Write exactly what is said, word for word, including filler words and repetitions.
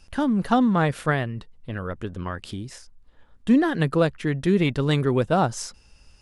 "Come, come, my friend," interrupted the Marquise. "Do not neglect your duty to linger with us."